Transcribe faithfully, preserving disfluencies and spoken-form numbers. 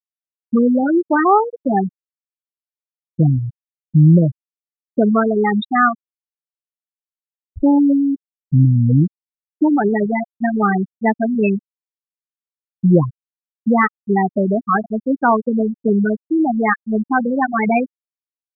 Mưa lớn quá trời. Trời nè, trời mơ là làm sao? Tôi nghĩ muốn mọi lời ra, ra ngoài, ra khỏi nhà. Dạ, dạ là từ để hỏi ở phía câu cho nên tìm mơ chứ là dạ, làm sao để ra ngoài đây?